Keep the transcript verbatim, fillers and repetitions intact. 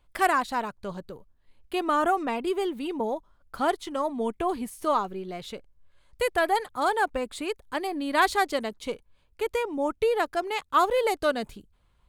ખરેખર આશા રાખતો હતો કે મારો મેડીવેલ વીમો ખર્ચનો મોટો હિસ્સો આવરી લેશે. તે તદ્દન અનપેક્ષિત અને નિરાશાજનક છે કે તે મોટી રકમને આવરી લેતો નથી.